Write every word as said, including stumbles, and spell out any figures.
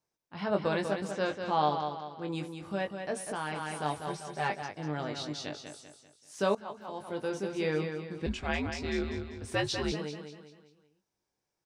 I have a bonus episode called When You Put Aside Self-Respect in Relationships. So helpful for those of you who've been trying to essentially